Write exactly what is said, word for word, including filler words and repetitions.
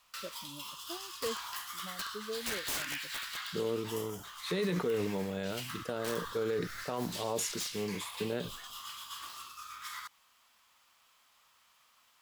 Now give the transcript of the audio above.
Doğru doğru. Şey de koyalım ama ya. Bir tane böyle tam ağız kısmının üstüne